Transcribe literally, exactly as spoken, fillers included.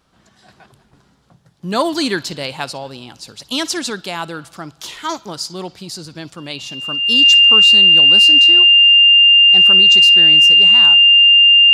No leader today has all the answers. Answers are gathered from countless little pieces of information from each person you'll listen to and from each experience that you have.